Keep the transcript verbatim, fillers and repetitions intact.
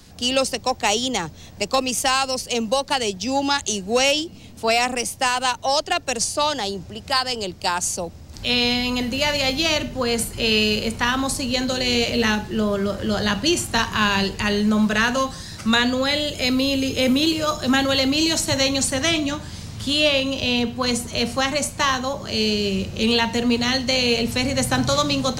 kilos de cocaína decomisados en Boca de Yuma y Higüey. Fue arrestada otra persona implicada en el caso. En el día de ayer, pues, eh, estábamos siguiéndole la, lo, lo, la pista al, al nombrado Manuel Emilio, Emilio, Manuel Emilio Cedeño Cedeño, quien, eh, pues, eh, fue arrestado eh, en la terminal del ferry de Santo Domingo.